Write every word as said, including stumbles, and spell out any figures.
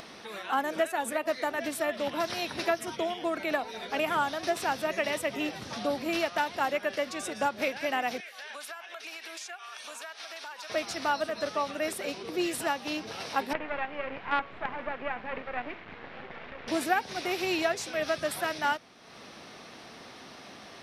आनंद साजरा करताना दिसत आहेत. दोघांनी एकमेकांचं तोंड गोड केलं आणि हा आनंद साजरा करण्यासाठी दोघेही आता कार्यकर्त्यांची सुद्धा भेट घेणार आहेत. गुजरातमधली ही दृश्य, गुजरातमध्ये भाजप एकशे बावन्न तर काँग्रेस एकवीस जागी आघाडीवर आहे आणि आप सहा जागी आघाडीवर आहे. गुजरातमध्ये हे यश मिळवत असताना